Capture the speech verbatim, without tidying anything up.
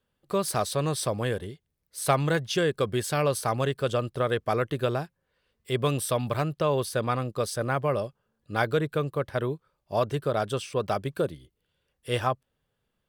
ଙ୍କ ଶାସନ ସମୟରେ, ସାମ୍ରାଜ୍ୟ ଏକ ବିଶାଳ ସାମରିକ ଯନ୍ତ୍ରରେ ପାଲଟିଗଲା ଏବଂ ସମ୍ଭ୍ରାନ୍ତ ଓ ସେମାନଙ୍କ ସେନାବଳ ନାଗରିକଙ୍କଠାରୁ ଅଧିକ ରାଜସ୍ୱ ଦାବି କରି ଏହା